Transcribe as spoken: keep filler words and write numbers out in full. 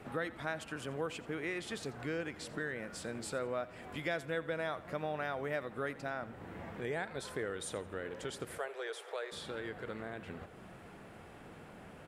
great pastors and worship people. It's just a good experience. And so uh, if you guys have never been out, come on out. We have a great time. The atmosphere is so great. It's just the friendliest place uh, you could imagine.